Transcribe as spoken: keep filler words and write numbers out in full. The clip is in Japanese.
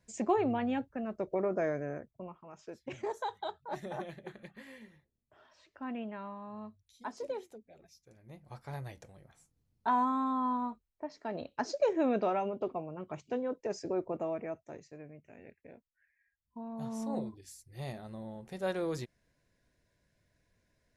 すごいマニアックなところだよね、この話って。そうですね。確かにな。聞いてる足で、人からしたらね、わからないと思います。ああ、確かに。足で踏むドラムとかもなんか人によってはすごいこだわりあったりするみたいだけど。あ、そうあですね。あの、ペダルを